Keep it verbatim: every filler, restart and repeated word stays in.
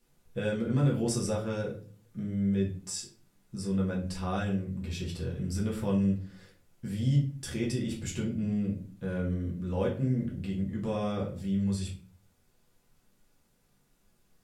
Ähm, immer eine große Sache mit so einer mentalen Geschichte im Sinne von, wie trete ich bestimmten ähm, Leuten gegenüber, wie muss ich